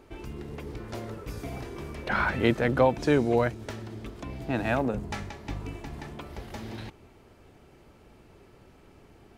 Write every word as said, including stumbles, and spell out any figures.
God, he ate that gulp too, boy. He inhaled it.